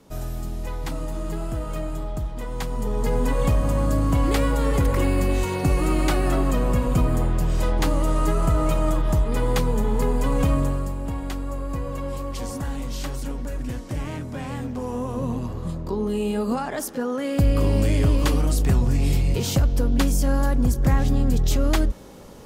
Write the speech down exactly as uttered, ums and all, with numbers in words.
Коли його розпіли, коли його розпіли, і щоб тобі сьогодні справжнім відчути.